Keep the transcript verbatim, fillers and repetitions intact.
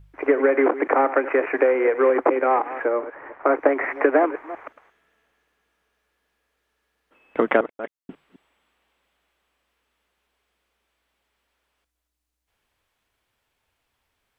to get ready with the conference yesterday, it really paid off. So uh, thanks to them. Can we come back?